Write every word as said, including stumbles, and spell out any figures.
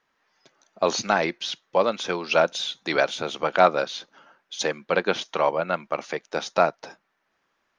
Els naips poden ser usats diverses vegades, sempre que es troben en perfecte estat.